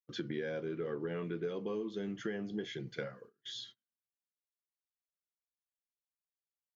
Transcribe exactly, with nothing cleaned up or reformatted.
To be added are rounded elbows and transmission towers.